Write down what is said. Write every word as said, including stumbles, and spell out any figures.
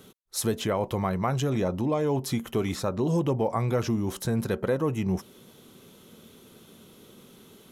Svedčia o tom aj manželia Dulajovci, ktorí sa dlhodobo angažujú v Centre pre rodinu.